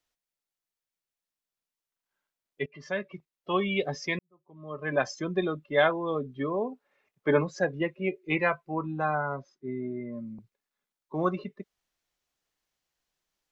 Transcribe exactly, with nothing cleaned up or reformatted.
Es que sabes que estoy haciendo como relación de lo que hago yo, pero no sabía que era por las, eh, ¿cómo dijiste?